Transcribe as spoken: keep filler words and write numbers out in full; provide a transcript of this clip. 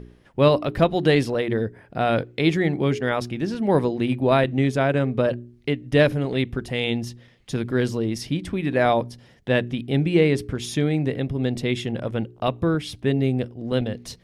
Well, a couple days later, uh, Adrian Wojnarowski, this is more of a league-wide news item, but it definitely pertains to the Grizzlies. He tweeted out that the N B A is pursuing the implementation of an upper spending limit